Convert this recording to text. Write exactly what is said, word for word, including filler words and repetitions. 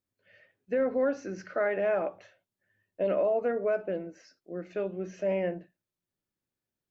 Their horses cried out, and all their weapons were filled with sand.